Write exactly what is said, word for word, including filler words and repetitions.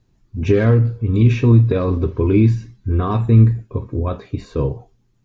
Jared initially tells the police nothing of what he saw.